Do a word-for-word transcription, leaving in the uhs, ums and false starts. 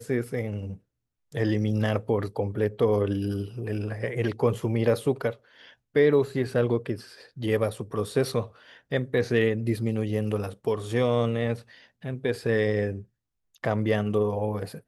es en eliminar por completo el, el- el consumir azúcar, pero sí es algo que s- lleva su proceso. Empecé disminuyendo las porciones, empecé cambiando, es-